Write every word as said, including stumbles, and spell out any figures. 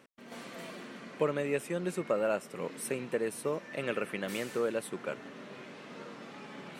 Por mediación de su padrastro, se interesó en el refinamiento del azúcar.